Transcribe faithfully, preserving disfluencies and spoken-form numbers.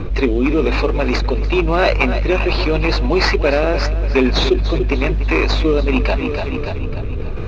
distribuido de forma discontinua en tres regiones muy separadas del subcontinente sudamericano.